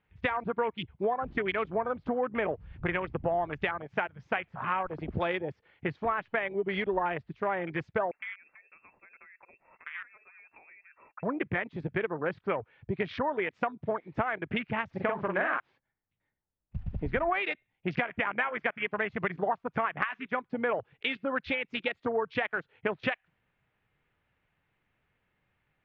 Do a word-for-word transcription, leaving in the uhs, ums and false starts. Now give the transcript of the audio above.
Down to Brokey, one on two. He knows one of them's toward middle, but he knows the bomb is down inside of the site. So how does he play this? His flashbang will be utilized to try and dispel. Going to bench is a bit of a risk, though, because surely at some point in time, the peak has to come from that. He's going to wait it. He's got it down. Now he's got the information, but he's lost the time. Has he jumped to middle? Is there a chance he gets toward checkers? He'll check